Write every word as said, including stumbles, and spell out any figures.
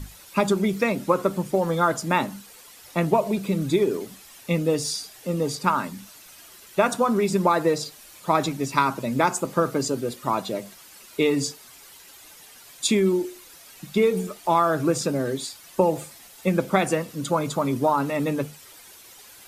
had to rethink what the performing arts meant and what we can do in this in this time. That's one reason why this project is happening. That's the purpose of this project, is to give our listeners, both in the present in twenty twenty-one and in the